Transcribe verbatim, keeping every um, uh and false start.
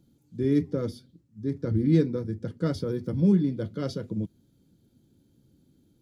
de estas, de estas viviendas, de estas casas, de estas muy lindas casas, como